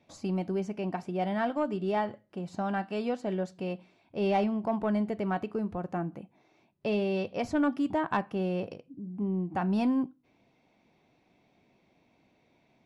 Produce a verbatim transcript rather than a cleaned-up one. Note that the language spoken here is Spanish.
Si me tuviese que encasillar en algo, diría que son aquellos en los que eh, hay un componente temático importante. Eh, eso no quita a que mm, también